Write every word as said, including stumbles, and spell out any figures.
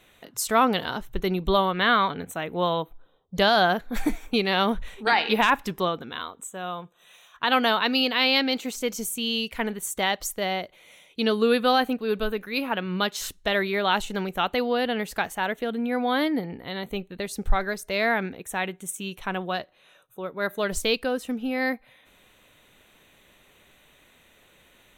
strong enough, but then you blow them out and it's like, well, duh, you know, right. You have to blow them out. So I don't know. I mean, I am interested to see kind of the steps that, you know, Louisville, I think we would both agree, had a much better year last year than we thought they would under Scott Satterfield in year one. And, and I think that there's some progress there. I'm excited to see kind of what, where Florida State goes from here.